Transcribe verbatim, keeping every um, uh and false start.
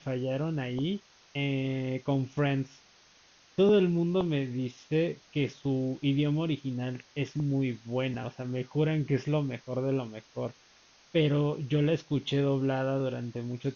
fallaron ahí eh, con Friends. Todo el mundo me dice que su idioma original es muy buena, o sea, me juran que es lo mejor de lo mejor, pero yo la escuché doblada durante mucho